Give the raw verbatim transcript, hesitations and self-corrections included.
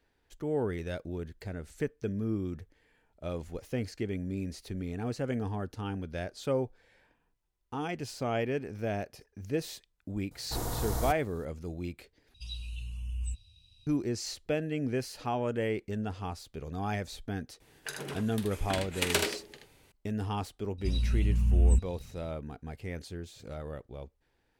story that would kind of fit the mood of what Thanksgiving means to me. And I was having a hard time with that. So I decided that this week's Survivor of the Week, who is spending this holiday in the hospital. Now, I have spent a number of holidays in the hospital being treated for both uh, my, my cancers, uh, well,